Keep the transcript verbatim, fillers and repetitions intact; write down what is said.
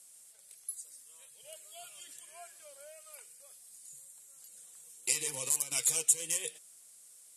Idemo dole na kačenje.